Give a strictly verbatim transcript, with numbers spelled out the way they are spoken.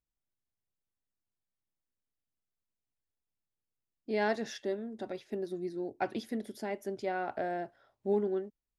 Ja, das stimmt, aber ich finde sowieso also, ich finde zurzeit sind ja, äh, Wohnungen